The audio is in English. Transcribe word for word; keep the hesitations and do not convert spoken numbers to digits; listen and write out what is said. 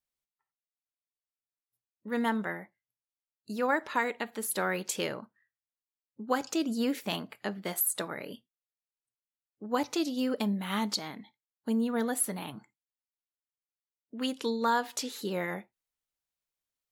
Remember, you're part of the story too. What did you think of this story? What did you imagine when you were listening? We'd love to hear